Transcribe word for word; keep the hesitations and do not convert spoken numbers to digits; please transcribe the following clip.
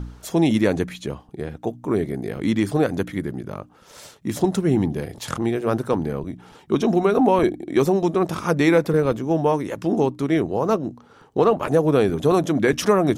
손이 일이 안 잡히죠. 예, 거꾸로 얘기했네요. 일이 손에 안 잡히게 됩니다. 이 손톱의 힘인데 참 이게 좀 안타깝네요. 요즘 보면은 뭐 여성분들은 다 네일 아트를 해가지고 막 예쁜 것들이 워낙 워낙 많이 하고 다니죠. 저는 좀 내추럴한 게